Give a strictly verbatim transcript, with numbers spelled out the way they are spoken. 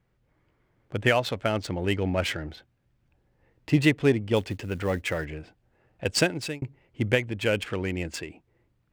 But they also found some illegal mushrooms. T J pleaded guilty to the drug charges. At sentencing, he begged the judge for leniency.